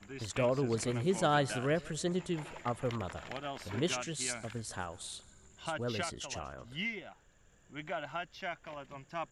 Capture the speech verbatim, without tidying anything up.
His daughter was in his eyes the representative of her mother, the mistress of his house, as well as his child. Yeah, we got hot chocolate on top.